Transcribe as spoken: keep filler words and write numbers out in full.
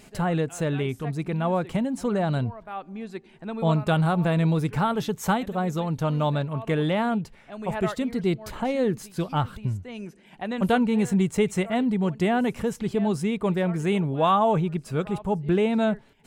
Teile zerlegt, um sie genauer kennenzulernen. Und dann haben wir eine musikalische Zeitreise unternommen und gelernt, auf bestimmte Details zu achten. Und dann ging es in die C C M, die moderne christliche Musik, und wir haben gesehen, wow, hier gibt es wirklich Probleme.